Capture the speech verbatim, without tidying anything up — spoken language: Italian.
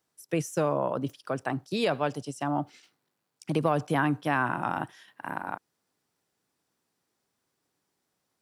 spesso ho difficoltà anch'io, a volte ci siamo rivolti anche a, a